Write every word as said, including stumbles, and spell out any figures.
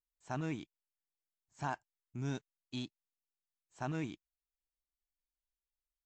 寒い、さ、む、い、寒い。